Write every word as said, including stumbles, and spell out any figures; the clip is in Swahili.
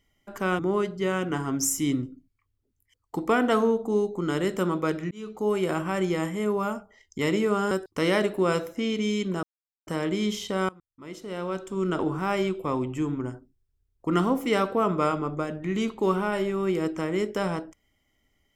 laki moja na hamsini. Kupanda huku kunaleta mabadiliko ya hali ya hewa yaliyo tayari kuathiri na kuhatarisha maisha ya watu na uhai kwa ujumla. Kuna hofu ya kwamba mabadiliko hayo yataleta